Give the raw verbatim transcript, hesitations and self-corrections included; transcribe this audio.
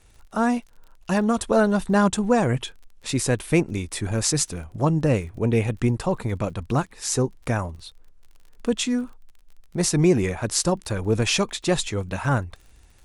I, I am not well enough now to wear it, she said faintly to her sister one day when they had been talking about the black silk gowns. But you... Miss Amelia had stopped her with a shocked gesture of the hand.